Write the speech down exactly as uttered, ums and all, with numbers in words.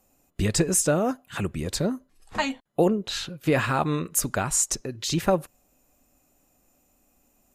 Birte ist da. Hallo Birte. Hi. Und wir haben zu Gast Jifa